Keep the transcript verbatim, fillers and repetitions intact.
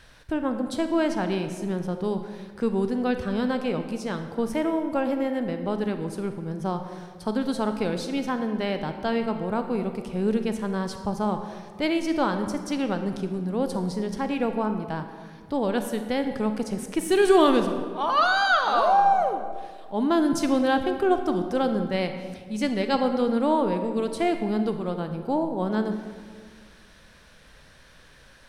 스플만큼 최고의 자리에 있으면서도 그 모든 걸 당연하게 여기지 않고 새로운 걸 해내는 멤버들의 모습을 보면서 저들도 저렇게 열심히 사는데 나 따위가 뭐라고 이렇게 게으르게 사나 싶어서 때리지도 않은 채찍을 맞는 기분으로 정신을 차리려고 합니다. 또 어렸을 땐 그렇게 잭스키스를 좋아하면서 아! 엄마 눈치 보느라 팬클럽도 못 들었는데 이젠 내가 번 돈으로 외국으로 최애 공연도 보러 다니고 원하는